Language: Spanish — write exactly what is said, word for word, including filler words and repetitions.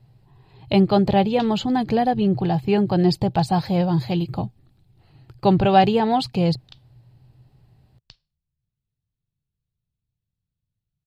encontraríamos una clara vinculación con este pasaje evangélico. Comprobaríamos que es